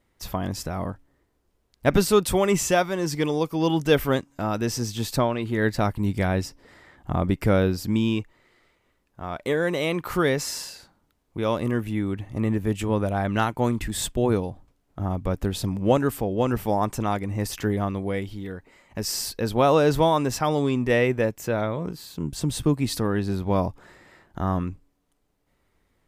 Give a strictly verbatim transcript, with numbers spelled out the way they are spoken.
its finest hour. Episode twenty-seven is going to look a little different. Uh, this is just Tony here talking to you guys uh, because me, uh, Aaron, and Chris, we all interviewed an individual that I am not going to spoil, uh, but there's some wonderful, wonderful Ontonagon history on the way here, as as well as well on this Halloween day that uh, well, there's some some spooky stories as well. Um,